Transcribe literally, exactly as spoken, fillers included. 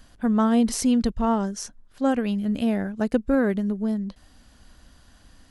Her mind seemed to pause, fluttering in air like a bird in the wind.